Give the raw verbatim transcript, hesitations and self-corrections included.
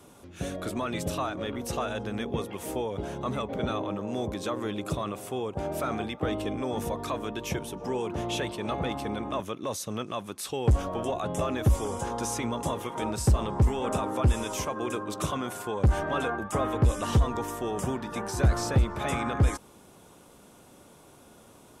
Cause money's tight, maybe tighter than it was before. I'm helping out on a mortgage I really can't afford. Family breaking north, I covered the trips abroad. Shaking, I'm making another loss on another tour. But what I done it for? To see my mother in the sun abroad. I run in the trouble that was coming for. My little brother got the hunger for all the exact same pain that makes